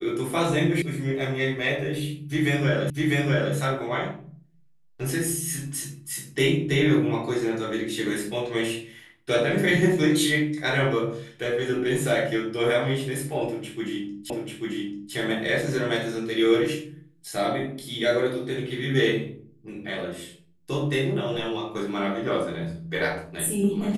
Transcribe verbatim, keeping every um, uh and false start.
Eu tô fazendo os, mi- as minhas metas, vivendo elas, vivendo elas, sabe como é? Não sei se, se, se te- teve alguma coisa na tua vida que chegou a esse ponto, mas tu até me fez refletir, caramba, até fez eu pensar que eu tô realmente nesse ponto, tipo de, tipo de, tinha, me- essas eram metas anteriores, sabe? Que agora eu tô tendo que viver elas. Tô tendo não, né? Uma coisa maravilhosa, né? Superar, né? E tudo Sim, mais.